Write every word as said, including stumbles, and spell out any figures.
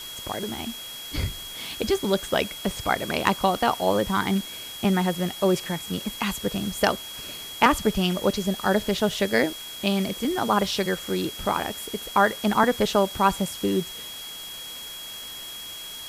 Spartame. It just looks like aspartame. I call it that all the time, and my husband always corrects me. It's aspartame. So aspartame, which is an artificial sugar, and it's in a lot of sugar-free products. It's art in artificial processed foods